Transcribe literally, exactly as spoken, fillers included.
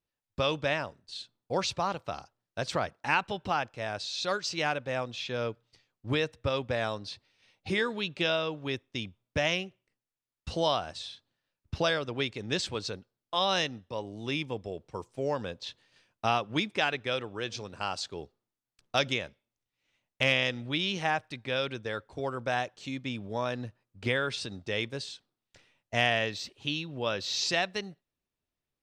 Bo Bounds, or Spotify. That's right, Apple Podcasts. Search the Out of Bounds Show with Bo Bounds. Here we go with the Bank Plus Player of the Week, and this was an unbelievable performance. Uh, we've got to go to Ridgeland High School again, and we have to go to their quarterback, Q B one, Garrison Davis, as he was seven